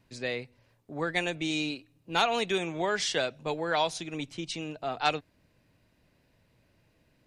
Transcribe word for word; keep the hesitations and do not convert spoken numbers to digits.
Tuesday, we're going to be not only doing worship, but we're also going to be teaching uh, out of